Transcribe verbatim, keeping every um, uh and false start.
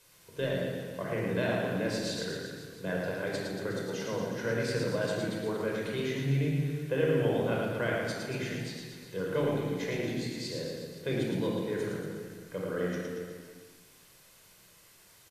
Then, are handed out when necessary. Mattatuck High School Principal Sean Petretti said at last week's Board of Education meeting that everyone will have to practice patience. There are going to be changes, he said. Things will look different. Governor Andrew.